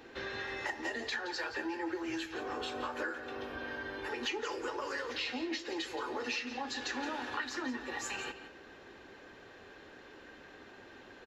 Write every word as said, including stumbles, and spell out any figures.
And then it turns out that Nina really is Willow's mother. I mean, you know Willow, it'll change things for her, whether she wants it to or not. I'm certainly not going to say anything.